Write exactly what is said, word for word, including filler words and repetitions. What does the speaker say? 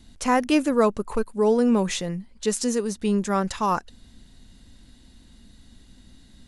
Tad gave the rope a quick rolling motion, just as it was being drawn taut.